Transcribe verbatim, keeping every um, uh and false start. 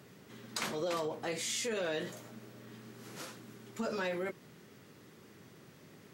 Although I should put my rib